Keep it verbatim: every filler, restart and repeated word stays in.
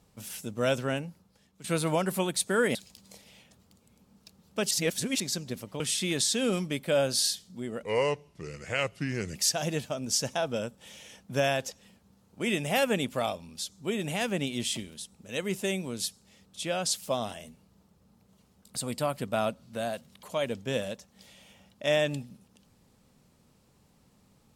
of the brethren, which was a wonderful experience. But she was reaching some difficulties. She assumed, because we were up and happy and excited on the Sabbath, that we didn't have any problems. We didn't have any issues. And everything was just fine. So we talked about that quite a bit. And